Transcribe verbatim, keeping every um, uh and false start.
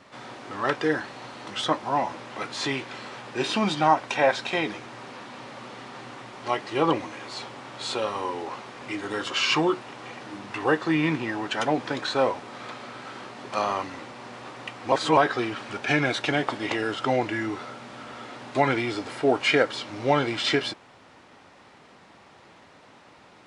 But right there, there's something wrong. But see, this one's not cascading like the other one is. So either there's a short directly in here, which I don't think so. Um, most likely the pin that's connected to here is going to one of these of the four chips. One of these chips